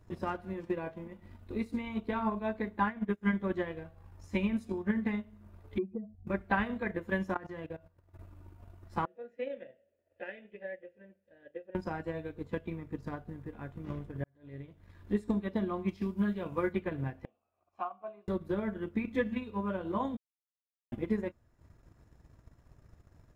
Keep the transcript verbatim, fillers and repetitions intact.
सातवीं में फिर आठवीं में, तो इसमें क्या होगा कि टाइम डिफरेंट हो जाएगा। सेम स्टूडेंट है, ठीक है, बट टाइम का डिफरेंस आ जाएगा। सैंपल सेम है, टाइम जो है डिफरेंस डिफरेंस आ जाएगा कि छठी में फिर सातवीं में फिर आठवीं में से डाटा ले रहे हैं। तो इसको हम कहते हैं लॉन्गिट्यूडनल या vertical method. Sample is observed repeatedly over a long, it is